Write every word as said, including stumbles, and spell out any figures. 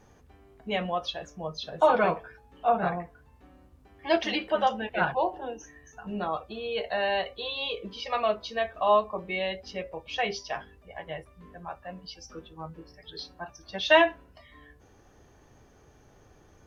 Nie, młodsza jest młodsza. Jest o rok. O rok. Tak. No, czyli w podobnym wieku. To jest no i, e, i dzisiaj mamy odcinek o kobiecie po przejściach. I Ania jest tym tematem i się zgodziłam być, także się bardzo cieszę.